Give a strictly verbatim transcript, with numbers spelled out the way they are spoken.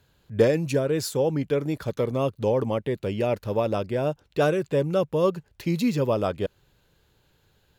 ડેન જ્યારે સો મીટરની ખતરનાક દોડ માટે તૈયાર થવા લાગ્યા ત્યારે તેમના પગ થીજી જવા લાગ્યા.